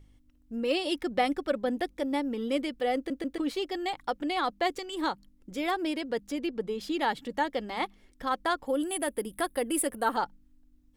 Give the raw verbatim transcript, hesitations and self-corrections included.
में इक बैंक प्रबंधक कन्नै मिलने दे परैंत्त खुशी कन्नै अपने आपै च निं हा जेह्ड़ा मेरे बच्चे दी बदेशी राश्ट्रीता कन्नै खाता खोह्लने दा तरीका कड्ढी सकदा हा।